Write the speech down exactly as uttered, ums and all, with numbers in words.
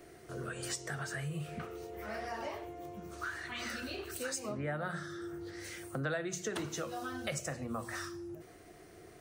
Pablo, ahí estabas ahí. A ver, dale. Fastidiada. Cuando la he visto he dicho, esta es mi moca.